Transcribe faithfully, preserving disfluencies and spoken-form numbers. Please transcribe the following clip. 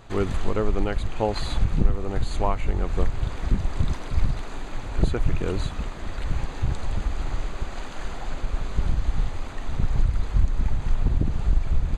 with whatever the next pulse, whatever the next sloshing of the Pacific is.